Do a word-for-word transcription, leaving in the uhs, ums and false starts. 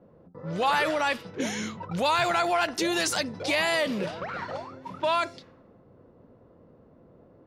Why would I, why would I want to do this again? Fuck